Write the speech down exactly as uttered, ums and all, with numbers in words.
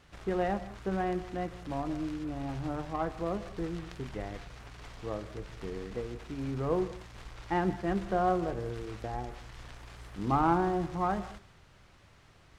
She left the ranch next morning, and her heart was true to Jack. 'Twas yesterday she wrote and sent the letter back. My heart